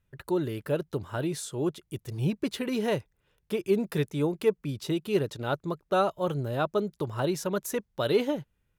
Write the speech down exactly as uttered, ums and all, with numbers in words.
को लेकर तुम्हारी सोच इतनी पिछड़ी है कि इन कृतियों के पीछे की रचनात्मकता और नयापन तुम्हारी समझ से परे है।